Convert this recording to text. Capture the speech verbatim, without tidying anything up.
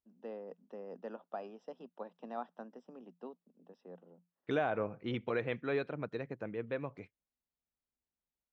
de, de, de los países y pues tiene bastante similitud. Es decir, Claro, y por ejemplo hay otras materias que también vemos que